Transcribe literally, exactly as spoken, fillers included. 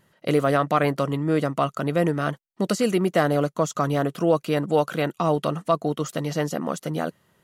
eli vajaan parin tonnin myyjän palkkani venymään, mutta silti mitään ei ole koskaan jäänyt ruokien, vuokrien, auton, vakuutusten ja sen semmoisten jälkeen.